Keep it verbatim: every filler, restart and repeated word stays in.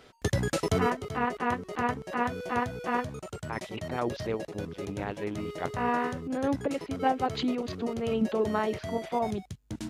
Aqui tá o seu pudim, Angelica. Ah, não precisava, tio, estou nem tô mais com fome.